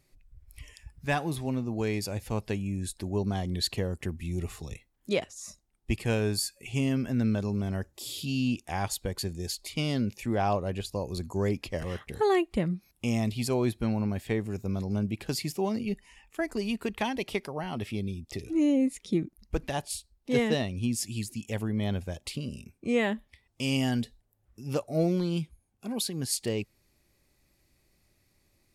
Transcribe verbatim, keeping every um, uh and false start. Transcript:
That was one of the ways I thought they used the Will Magnus character beautifully. Yes. Because him and the Metal Men are key aspects of this. Tin, throughout, I just thought was a great character. I liked him. And he's always been one of my favorite of the Metal Men because he's the one that you, frankly, you could kind of kick around if you need to. Yeah, he's cute. But that's the yeah. thing. He's he's the everyman of that team. Yeah. And the only, I don't say mistake,